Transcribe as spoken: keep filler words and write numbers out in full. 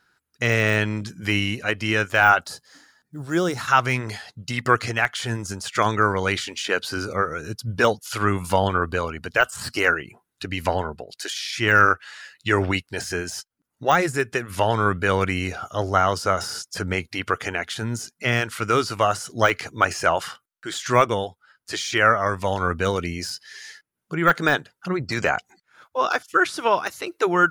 and the idea that really having deeper connections and stronger relationships is, or it's built through vulnerability, but that's scary, to be vulnerable, to share your weaknesses. Why is it that vulnerability allows us to make deeper connections? And for those of us like myself who struggle to share our vulnerabilities, what do you recommend? How do we do that? Well, I, first of all, I think the word